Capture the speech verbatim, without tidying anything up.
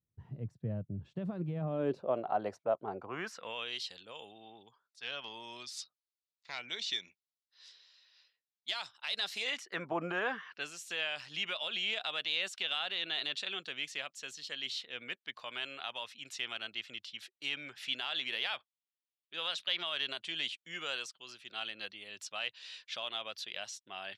Experten Stefan Gerhold und Alex Blattmann. Grüß euch, hello. Servus. Hallöchen. Ja, einer fehlt im Bunde, das ist der liebe Olli, aber der ist gerade in der N H L unterwegs, ihr habt es ja sicherlich äh, mitbekommen, aber auf ihn zählen wir dann definitiv im Finale wieder. Ja, über was sprechen wir heute? Natürlich über das große Finale in der D L zwei, schauen aber zuerst mal